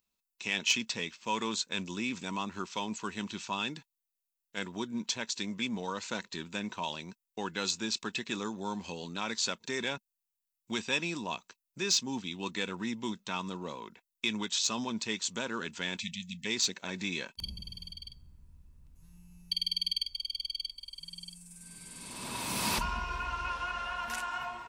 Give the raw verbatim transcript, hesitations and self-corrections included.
Can't she take photos and leave them on her phone for him to find? And wouldn't texting be more effective than calling, or does this particular wormhole not accept data? With any luck, this movie will get a reboot down the road, in which someone takes better advantage of the basic idea.